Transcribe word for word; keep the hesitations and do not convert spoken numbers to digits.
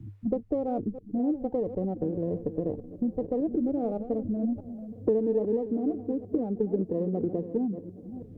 Doctora, me da un poco de pena pedirle esto, pero me importaría primero lavarse las manos, pero me lavé las manos justo antes de entrar en la habitación.